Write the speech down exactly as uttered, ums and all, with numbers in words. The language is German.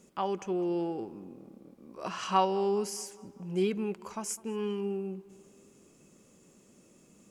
Auto, Haus, Nebenkosten,